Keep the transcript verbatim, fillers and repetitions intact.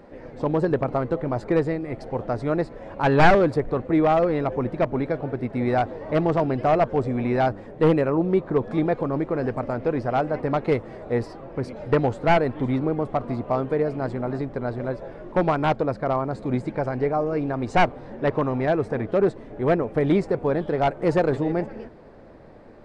Somos el departamento que más crece en exportaciones al lado del sector privado y en la política pública de competitividad. Hemos aumentado la posibilidad de generar un microclima económico en el departamento de Risaralda, tema que es pues, demostrar. En turismo hemos participado en ferias nacionales e internacionales como ANATO, las caravanas turísticas han llegado a dinamizar la economía de los territorios y bueno, feliz de poder entregar ese resumen.